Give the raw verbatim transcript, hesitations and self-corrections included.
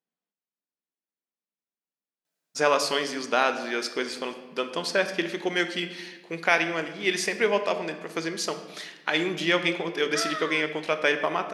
as relações e os dados e as coisas foram dando tão certo que ele ficou meio que com carinho ali e eles sempre voltavam nele para fazer missão. Aí um dia alguém, eu decidi que alguém ia contratar ele para matar